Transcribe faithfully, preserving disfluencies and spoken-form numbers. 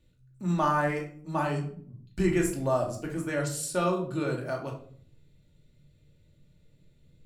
my my biggest loves because they are so good at what